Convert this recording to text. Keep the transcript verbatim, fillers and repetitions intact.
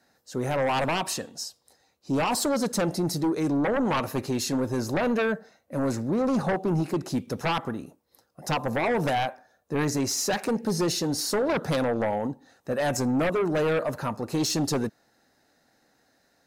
So he had a lot of options. He also was attempting to do a loan modification with his lender and was really hoping he could keep the property. On top of all of that, there is a second position solar panel loan that adds another layer of complication to the